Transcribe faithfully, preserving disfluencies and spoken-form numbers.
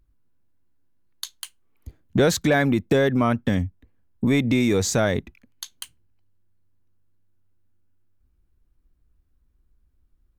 Just climb the third mountain wey dey your side.